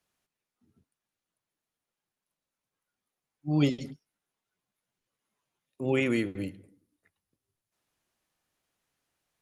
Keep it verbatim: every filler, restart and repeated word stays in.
Oui. Oui, oui, oui.